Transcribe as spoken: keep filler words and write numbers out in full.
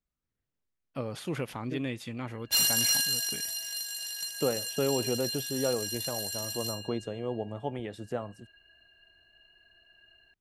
呃宿舍房间内其实那时候挺干爽的，对。对，所以我觉得就是要有一个像我刚刚说那种规则，因为我们后面也是这样子。